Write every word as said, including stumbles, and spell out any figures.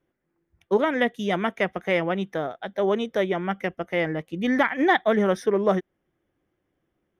Orang lelaki yang makan pakaian wanita atau wanita yang makan pakaian lelaki dilaknat oleh Rasulullah